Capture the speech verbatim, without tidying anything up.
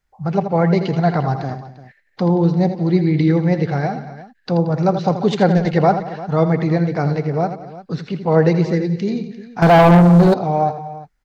मतलब per day कितना कमाता है। तो उसने पूरी वीडियो में दिखाया। तो मतलब सब कुछ करने के बाद, रॉ मटेरियल निकालने के बाद उसकी पर डे की सेविंग थी अराउंड